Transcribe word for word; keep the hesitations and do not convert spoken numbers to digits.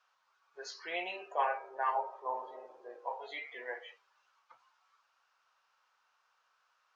The screening car now flows in the opposite direction.